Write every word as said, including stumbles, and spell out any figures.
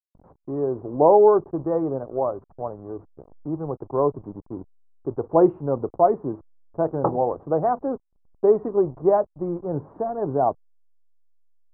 is lower today than it was twenty years ago, even with the growth of G D P. The deflation of the prices taking them lower. So they have to basically get the incentives out